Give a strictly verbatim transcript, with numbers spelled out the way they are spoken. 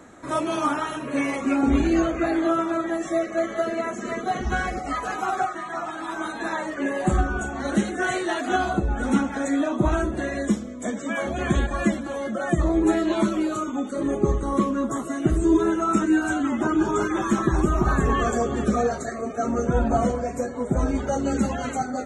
Como antes, Dios mío, perdóname, sé que estoy haciendo el mal. Estas cabrones no van a matarme. La risa y la glow, la máscara y los guantes. El chico que me cuento, trajo un velorio. Busquemos por todo, me pasan en su velorio. Nos vamos a la cama. Tengo pistola, te montamos en un baúl. Es que tú solita no lo pasando.